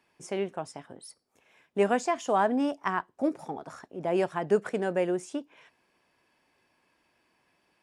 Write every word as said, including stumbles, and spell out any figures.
les cellules cancéreuses. Les recherches ont amené à comprendre, et d'ailleurs à deux prix Nobel aussi,